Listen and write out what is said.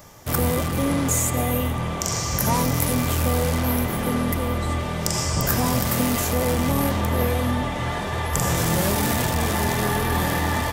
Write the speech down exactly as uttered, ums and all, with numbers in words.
Go insane, can't control my fingers, can't control my brain.